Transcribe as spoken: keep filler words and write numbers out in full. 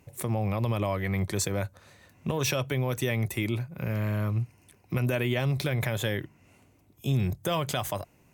för många av de här lagen, inklusive Norrköping och ett gäng till. Men där det egentligen kanske inte har klaffat